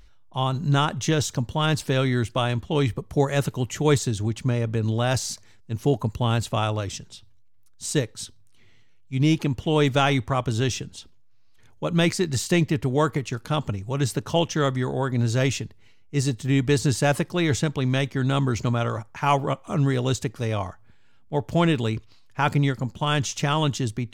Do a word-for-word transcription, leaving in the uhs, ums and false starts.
on not just compliance failures by employees, but poor ethical choices, which may have been less than full compliance violations. Six, unique employee value propositions. What makes it distinctive to work at your company? What is the culture of your organization? Is it to do business ethically or simply make your numbers no matter how unrealistic they are? More pointedly, how can your compliance challenges be